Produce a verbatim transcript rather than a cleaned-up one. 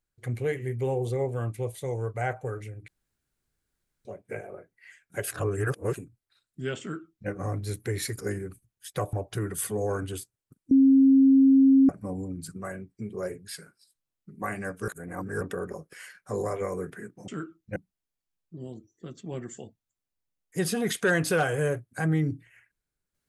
completely blows over and flips over backwards and like that. I, I fell later. Yes, sir. You know, just basically stuff them up to the floor and just my wounds in my legs. Mine are broken now. I'm here compared to a lot of other people. Sure. Yeah. Well, that's wonderful. It's an experience that I had. I mean,